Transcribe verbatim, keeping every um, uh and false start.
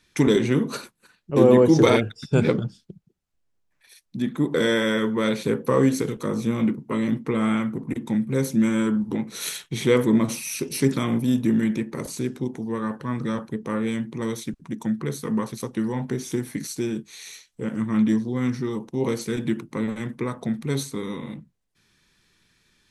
tous les jours. Et Ouais, du ouais, coup, c'est bah, vrai. du coup, euh, bah, j'ai pas eu cette occasion de préparer un plat un peu plus complexe, mais bon, j'ai vraiment ce- cette envie de me dépasser pour pouvoir apprendre à préparer un plat aussi plus complexe. Bah, si ça te va, on peut se fixer euh, un rendez-vous un jour pour essayer de préparer un plat complexe. euh.